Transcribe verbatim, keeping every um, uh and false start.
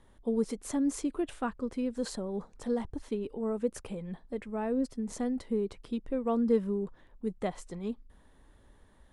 Or was it some secret faculty of the soul, telepathy or of its kin, that roused and sent her to keep her rendezvous with destiny?